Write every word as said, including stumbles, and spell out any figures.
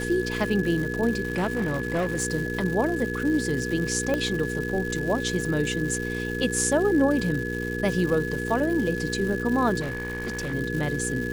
Fleet having been appointed governor of Galveston and one of the cruisers being stationed off the port to watch his motions, it so annoyed him that he wrote the following letter to her commander, Lieutenant Madison.